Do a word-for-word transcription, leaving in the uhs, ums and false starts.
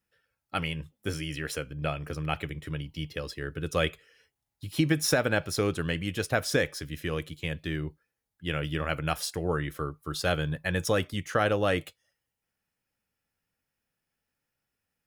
I mean, this is easier said than done because I'm not giving too many details here, but it's like you keep it seven episodes, or maybe you just have six if you feel like you can't do, you know, you don't have enough story for, for seven. And it's like, you try to like,